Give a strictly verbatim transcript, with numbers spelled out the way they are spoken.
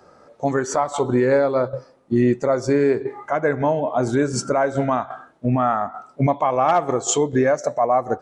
conversar sobre ela e trazer, cada irmão às vezes traz uma, uma, uma palavra sobre esta palavra